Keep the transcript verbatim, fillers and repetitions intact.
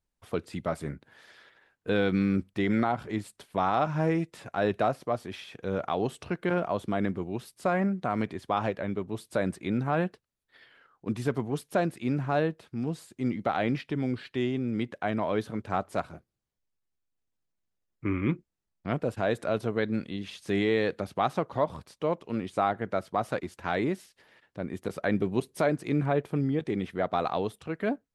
vollziehbar sind. Ähm, demnach ist Wahrheit all das, was ich äh, ausdrücke aus meinem Bewusstsein. Damit ist Wahrheit ein Bewusstseinsinhalt. Und dieser Bewusstseinsinhalt muss in Übereinstimmung stehen mit einer äußeren Tatsache. Mhm. Ja, das heißt also, wenn ich sehe, das Wasser kocht dort und ich sage, das Wasser ist heiß, dann ist das ein Bewusstseinsinhalt von mir, den ich verbal ausdrücke.